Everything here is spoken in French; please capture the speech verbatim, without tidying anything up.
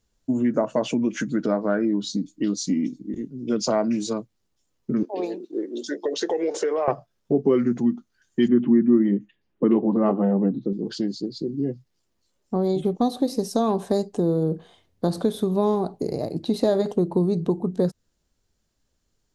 trouver la façon dont tu peux travailler aussi. Et aussi, c'est amusant. Oui. C'est comme, c'est comme on fait là. On parle de trucs et de tout et de rien. Pendant qu'on travaille en même temps. Donc, c'est, c'est, c'est bien. Oui, je pense que c'est ça en fait, euh, parce que souvent, euh, tu sais, avec le Covid, beaucoup de personnes